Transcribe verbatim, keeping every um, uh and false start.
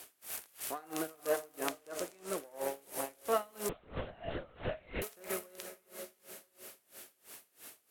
One of them jumped up against the wall like falling.